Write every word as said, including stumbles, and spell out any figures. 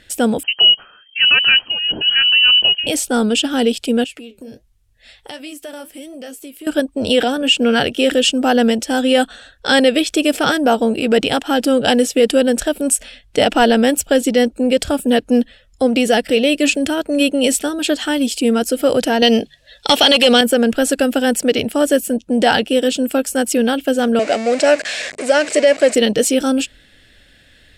islamische Heiligtümer spielten. Er wies darauf hin, dass die führenden iranischen und algerischen Parlamentarier eine wichtige Vereinbarung über die Abhaltung eines virtuellen Treffens der Parlamentspräsidenten getroffen hätten, um die sakrilegischen Taten gegen islamische Heiligtümer zu verurteilen. Auf einer gemeinsamen Pressekonferenz mit den Vorsitzenden der algerischen Volksnationalversammlung am Montag sagte der Präsident des iranischen